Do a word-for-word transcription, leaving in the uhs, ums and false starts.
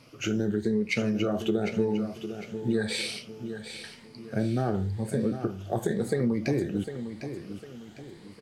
And everything would change after that. Change after that. Yes, yes. And no, I think we, I think the thing we did, the thing we did.